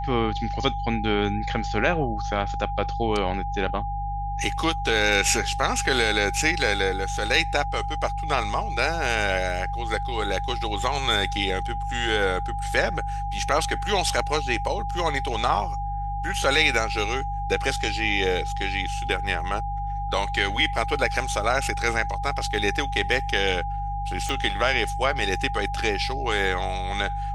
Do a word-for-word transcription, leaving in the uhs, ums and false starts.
peux, tu me conseilles de prendre de, une crème solaire ou ça, ça tape pas trop euh, en été là-bas? Écoute, euh, je pense que le, le, le, le, le soleil tape un peu partout dans le monde, hein, à cause de la, cou- la couche d'ozone qui est un peu plus euh, un peu plus faible. Puis je pense que plus on se rapproche des pôles, plus on est au nord, plus le soleil est dangereux, d'après ce que j'ai euh, ce que j'ai su dernièrement. Donc euh, oui, prends-toi de la crème solaire, c'est très important parce que l'été au Québec, euh, c'est sûr que l'hiver est froid, mais l'été peut être très chaud. Et on a,